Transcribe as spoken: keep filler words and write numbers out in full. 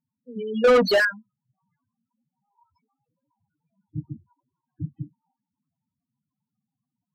Aleluya.